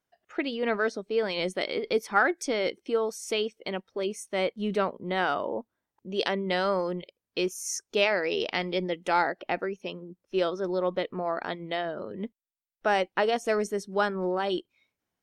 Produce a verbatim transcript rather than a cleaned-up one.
pretty universal feeling is that it's hard to feel safe in a place that you don't know. The unknown is scary, and in the dark, everything feels a little bit more unknown. But I guess there was this one light